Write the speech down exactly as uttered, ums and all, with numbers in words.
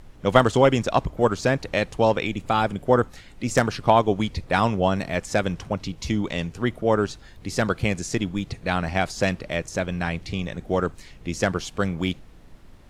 November soybeans up a quarter cent at twelve eighty-five and a quarter. December Chicago wheat down one at seven twenty-two and three quarters. December Kansas City wheat down a half cent at seven nineteen and a quarter. December spring wheat